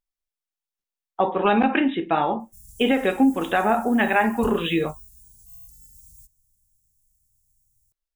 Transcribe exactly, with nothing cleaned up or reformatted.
El problema principal era que comportava una gran corrosió.